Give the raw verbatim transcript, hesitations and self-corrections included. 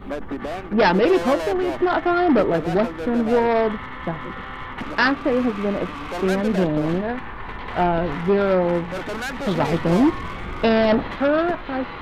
Yeah, maybe culturally it's not fine, but like Western world stuff. Ashe has been expanding uh, Zero's horizon, and her high